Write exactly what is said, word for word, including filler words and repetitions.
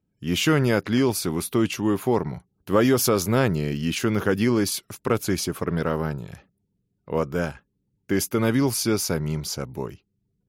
еще не отлился в устойчивую форму. Твое сознание еще находилось в процессе формирования. О да, ты становился самим собой.